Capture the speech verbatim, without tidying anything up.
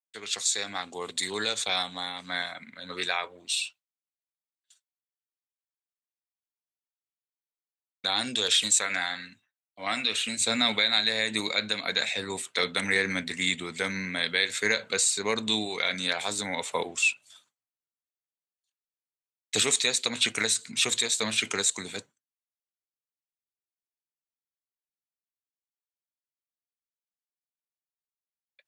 مشاكل شخصية مع جوارديولا فما ما ما بيلعبوش. ده عنده عشرين سنة يا عم. هو عنده عشرين سنة وباين عليه هادي وقدم أداء حلو في قدام ريال مدريد وقدام باقي الفرق، بس برضه يعني الحظ ما وفقوش. انت شفت يا اسطى ماتش الكلاسيكو شفت يا اسطى ماتش الكلاسيكو اللي فات؟